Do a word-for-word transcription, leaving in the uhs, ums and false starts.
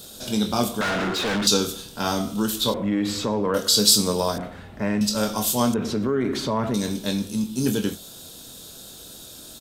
happening above ground in terms of um, rooftop use, solar access and the like. And uh, I find that it's a very exciting and, and innovative